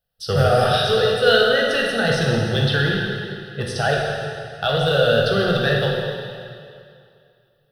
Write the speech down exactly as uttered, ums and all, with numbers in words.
So, uh, so it's, uh, it's it's nice and wintry. It's tight. I was uh, touring with a band called